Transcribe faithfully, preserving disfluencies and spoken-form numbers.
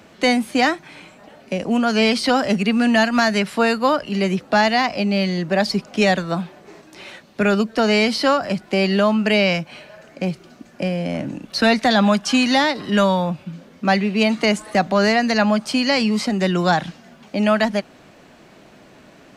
Eh, uno de ellos esgrime un arma de fuego y le dispara en el brazo izquierdo. Producto de ello, este, el hombre eh, eh, suelta la mochila, los malvivientes se apoderan de la mochila y huyen del lugar en horas de